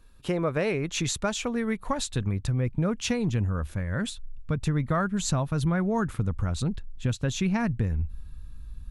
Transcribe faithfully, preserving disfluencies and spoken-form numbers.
came of age, she specially requested me to make no change in her affairs, but to regard herself as my ward for the present, just as she had been.